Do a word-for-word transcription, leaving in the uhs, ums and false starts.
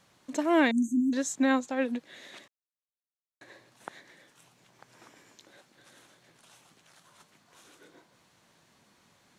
times. Just now started.